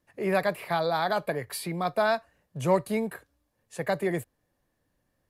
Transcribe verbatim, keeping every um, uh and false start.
Είδα κάτι χαλαρά τρεξίματα, τζόκινγκ, σε κάτι ρυθμό.